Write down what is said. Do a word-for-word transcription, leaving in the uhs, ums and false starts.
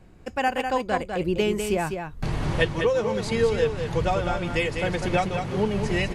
Para recaudar evidencia. El Buró de Homicidio del Condado de Miami-Dade está investigando un incidente